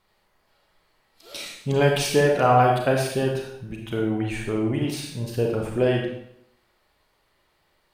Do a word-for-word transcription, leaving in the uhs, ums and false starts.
In like skate are like ice skate but uh, with uh, wheels instead of blade.